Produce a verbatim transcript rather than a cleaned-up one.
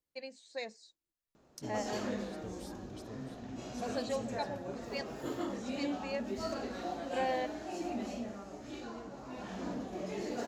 terem sucesso. Uh, ou seja, eles acabam por se vender para